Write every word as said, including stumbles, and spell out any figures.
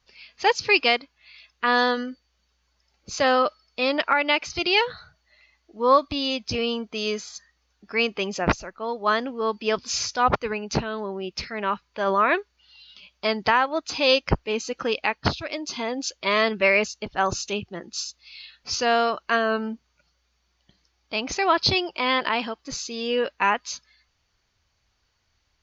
So that's pretty good. Um, so in our next video, we'll be doing these green things I've circled. One, we'll be able to stop the ringtone when we turn off the alarm. And that will take basically extra intents and various if-else statements. So um, thanks for watching, and I hope to see you at